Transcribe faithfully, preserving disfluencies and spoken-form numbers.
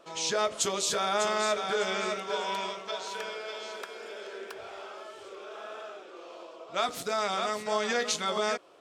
شب چو شب دل رفتم اما یک نبرد